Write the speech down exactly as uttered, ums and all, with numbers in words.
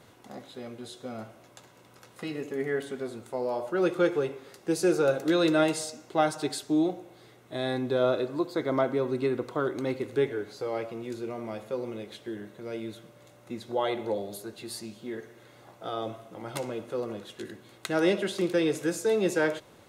Actually, I'm just going to feed it through here so it doesn't fall off. Really quickly, this is a really nice plastic spool, and uh, it looks like I might be able to get it apart and make it bigger so I can use it on my filament extruder, because I use these wide rolls that you see here um, on my homemade filament extruder. Now the interesting thing is this thing is actually